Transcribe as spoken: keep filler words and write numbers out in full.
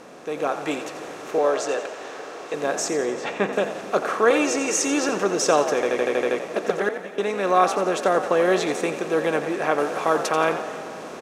They got beat four zip in that series. A crazy season for the Celtics. At the very beginning, they lost one of their star players. You think that they're going to have a hard time.